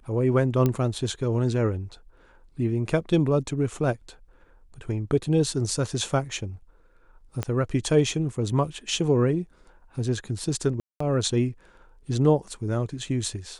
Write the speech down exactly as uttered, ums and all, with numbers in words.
Away went Don Francisco on his errand, leaving Captain Blood to reflect, between bitterness and satisfaction, that a reputation for as much chivalry as is consistent with piracy is not without its uses.